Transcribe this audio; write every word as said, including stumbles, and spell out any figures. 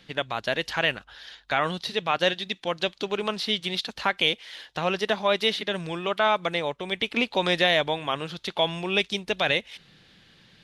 সেটা বাজারে ছাড়ে না। কারণ হচ্ছে যে বাজারে যদি পর্যাপ্ত পরিমাণ সেই জিনিসটা থাকে, তাহলে যেটা হয় যে সেটার মূল্যটা মানে অটোমেটিক্যালি কমে যায় এবং মানুষ হচ্ছে কম মূল্যে কিনতে পারে।